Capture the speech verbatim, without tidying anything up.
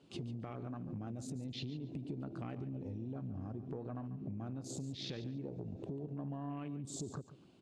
ാകണം. മനസ്സിനെ ക്ഷീണിപ്പിക്കുന്ന കാര്യങ്ങൾ എല്ലാം മാറിപ്പോകണം. മനസ്സും ശരീരവും പൂർണ്ണമായും സുഖ